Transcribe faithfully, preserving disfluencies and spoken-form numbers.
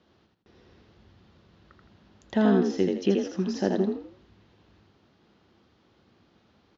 танцы в детском саду